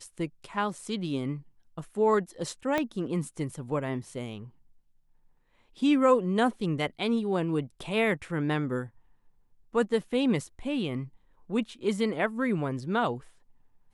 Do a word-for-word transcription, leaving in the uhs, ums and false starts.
The Chalcidian affords a striking instance of what I'm saying. He wrote nothing that anyone would care to remember, but the famous paean, which is in everyone's mouth,